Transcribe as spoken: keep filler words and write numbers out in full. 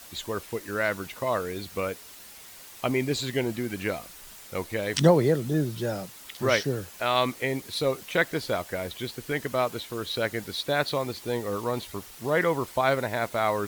square foot your average car is, but I mean, this is going to do the job. Okay. No, it'll do the job. For right. Sure. Um, and so check this out, guys, just to think about this for a second. The stats on this thing are it runs for right over five and a half hours